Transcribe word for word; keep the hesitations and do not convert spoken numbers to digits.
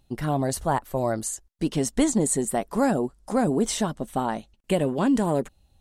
commerce platforms. Because businesses that grow, grow with Shopify. Get a one dollar